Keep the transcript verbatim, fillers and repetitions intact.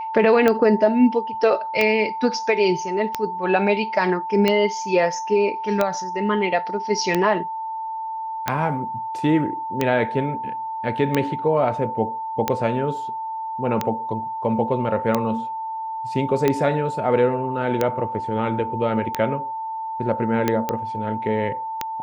Pero bueno, cuéntame un poquito eh, tu experiencia en el fútbol americano, que me decías que, que lo haces de manera profesional. Ah, sí, mira, aquí en, aquí en México hace po- pocos años, bueno, po- con, con pocos me refiero a unos cinco o seis años, abrieron una liga profesional de fútbol americano. Es la primera liga profesional que